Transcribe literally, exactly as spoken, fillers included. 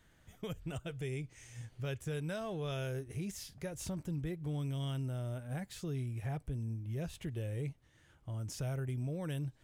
would not be. But uh, no, uh, he's got something big going on. Uh, actually happened yesterday on Saturday morning.